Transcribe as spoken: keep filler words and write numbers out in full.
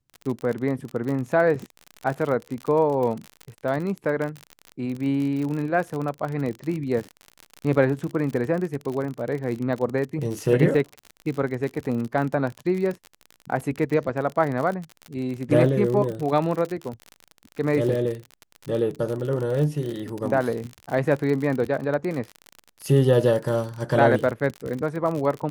Súper bien, súper bien. ¿Sabes? Hace ratico estaba en Instagram y vi un enlace a una página de trivias. Y me pareció súper interesante y se puede jugar en pareja. Y me acordé de ti, ¿En porque sé, serio? que- sí, porque sé que te encantan las trivias. Así que te voy a pasar la página, ¿vale? Y si tienes Dale de tiempo, una. jugamos un ratico. ¿Qué me Dale, dices? dale. Dale, pásamelo una vez y, y jugamos. Dale, ahí se la estoy enviando. ¿Ya, ya la tienes? Sí, ya, ya, acá, acá la Dale, vi. perfecto. Entonces vamos a jugar con